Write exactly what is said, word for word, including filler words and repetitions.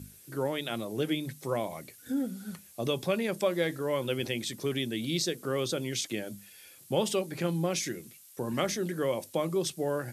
growing on a living frog. Although plenty of fungi grow on living things, including the yeast that grows on your skin, most don't become mushrooms. For a mushroom to grow, a fungal spore